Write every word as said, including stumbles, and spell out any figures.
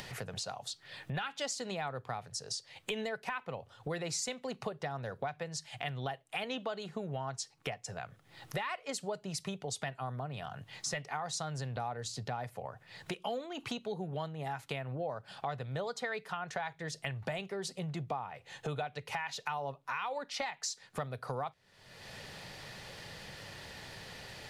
for themselves, not just in the outer provinces, in their capital, where they simply put down their weapons and let anybody who wants get to them. That is what these people spent our money on, sent our sons and daughters to die for. The only people who won the Afghan war are the military contractors and bankers in Dubai who got to cash all of our checks from the corrupt